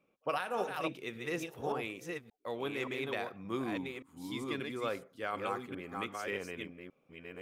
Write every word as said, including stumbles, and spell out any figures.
But I don't think at this point, or when they made that move, he's going to be like, yeah, I'm not going to be in the mix in anymore.